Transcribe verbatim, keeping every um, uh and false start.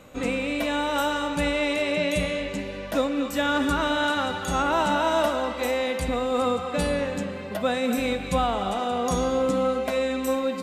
दुनिया में तुम जहाँ खाओगे ठोकर वहीं पाओ